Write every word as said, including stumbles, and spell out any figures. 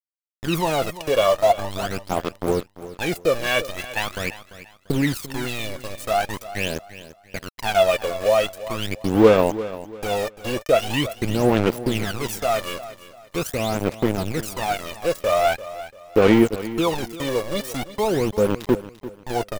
Even when I was a kid, I was often wondering how this worked. I used to imagine it had like three screens inside his head, and kind of like a wide screen, if you will. So he just got used to knowing the screen on this side is this eye, and the screen on this side is this eye. So he was still to see what we see forward, but it's just more